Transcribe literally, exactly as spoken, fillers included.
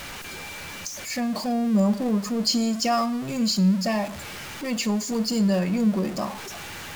深空门户初期将运行在月球附近的运轨道。